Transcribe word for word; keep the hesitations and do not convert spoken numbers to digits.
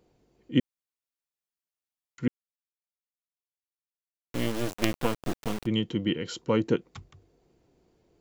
uses data to continue to be exploited.